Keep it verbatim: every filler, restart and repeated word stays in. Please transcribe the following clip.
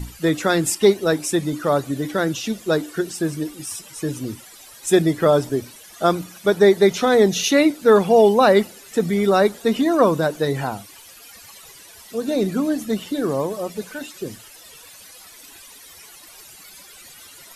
they try and skate like Sidney Crosby. They try and shoot like Sidney, Sidney, Sidney Crosby. Um, but they, they try and shape their whole life to be like the hero that they have. Well, again, who is the hero of the Christian?